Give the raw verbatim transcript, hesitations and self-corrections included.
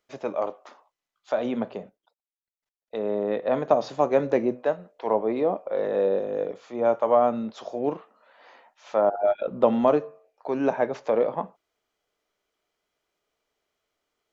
في الأرض في أي مكان. آه، قامت عاصفة جامدة جدا ترابية، آه، فيها طبعا صخور، فدمرت كل حاجة في طريقها.